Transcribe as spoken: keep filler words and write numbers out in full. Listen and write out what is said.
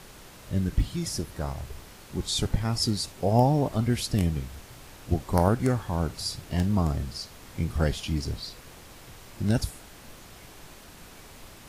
And the peace of God, which surpasses all understanding, will guard your hearts and minds in Christ Jesus. And that's